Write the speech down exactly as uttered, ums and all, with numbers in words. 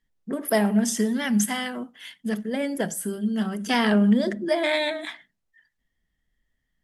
Đút vào nó sướng làm sao, dập lên dập xuống nó trào nước ra.